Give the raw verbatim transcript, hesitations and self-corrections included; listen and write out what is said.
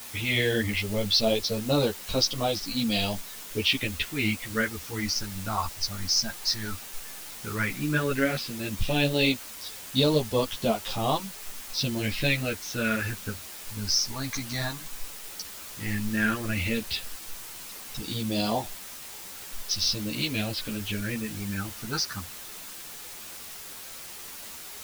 here, here's your website. So another customized email, which you can tweak right before you send it off. It's already sent to the right email address. And then finally, yellow book dot com. Similar thing. Let's uh, hit the, this link again. And now when I hit the email to send the email, it's going to generate an email for this company.